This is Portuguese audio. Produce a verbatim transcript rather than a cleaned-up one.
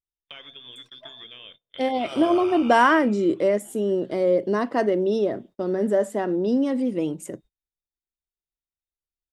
É, não, na verdade, é assim, é, na academia, pelo menos essa é a minha vivência.